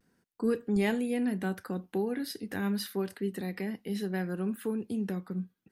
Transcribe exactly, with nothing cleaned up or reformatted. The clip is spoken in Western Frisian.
Goed in heal jier neidat Kurt Boris út Amersfoart kwytrekke, is er wer werom fûn yn Dokkum.